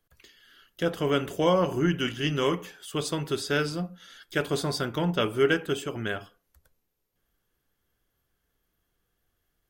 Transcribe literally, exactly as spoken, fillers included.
quatre-vingt-trois rue de Greenock, soixante-seize, quatre cent cinquante à Velette-sur-Mer